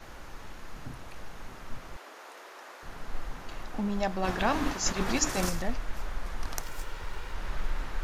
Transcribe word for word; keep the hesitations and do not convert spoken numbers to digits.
У меня была грамота, серебристая медаль.